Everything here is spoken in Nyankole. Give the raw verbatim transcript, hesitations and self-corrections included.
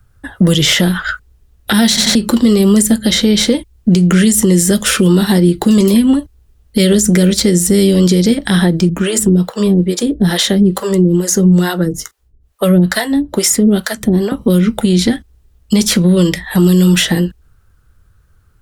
buri shaaha. Aha shaaha ikumi n'emwe z'akasheeshe degrees niziza kushuuma ahari ikumi n'emwe reero zigaruke zeeyongyere aha degrees makumi abiri aha shaaha ikumi n'emwe z'omumwabazyo. Orwakana kuhisa Orwakataano orurikwija n'ekibunda hamwe n'omushana.